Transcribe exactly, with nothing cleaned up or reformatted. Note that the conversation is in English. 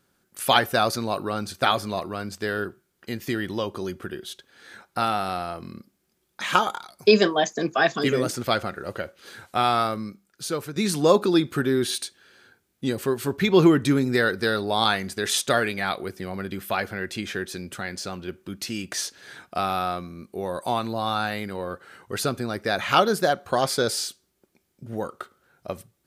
five thousand lot runs, one thousand lot runs, they're in theory locally produced. Um, how even less than five hundred. Even less than five hundred. Okay. Um, so for these locally produced, you know, for, for people who are doing their, their lines, they're starting out with, you know, I'm going to do five hundred t-shirts and try and sell them to boutiques, um, or online or, or something like that. How does that process work of